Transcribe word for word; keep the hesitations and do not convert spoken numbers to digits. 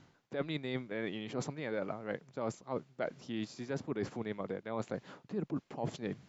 family name and initial something like that lah right so I was out but he she just put his full name out there then I was like do you have to put Prof's name